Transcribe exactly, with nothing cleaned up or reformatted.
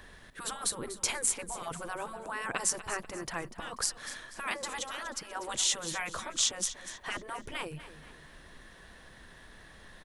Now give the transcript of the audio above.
She was also intensely bored with her own wear as if packed in a tight box. Her individuality, of which she was very conscious, had no play.